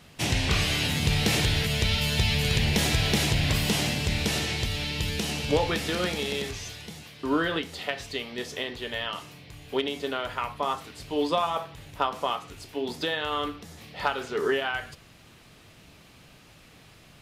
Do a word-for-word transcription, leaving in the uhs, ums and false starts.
What we're doing is really testing this engine out. We need to know how fast it spools up, how fast it spools down, how does it react.